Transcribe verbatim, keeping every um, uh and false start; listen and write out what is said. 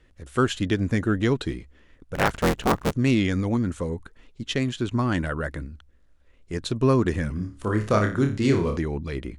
At first he didn't think her guilty, but after he talked with me and the womenfolk, he changed his mind, I reckon. It's a blow to him, for he thought a good deal of the old lady.